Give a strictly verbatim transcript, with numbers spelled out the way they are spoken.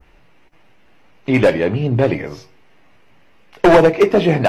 إلى اليمين بلغ، ولك اتجه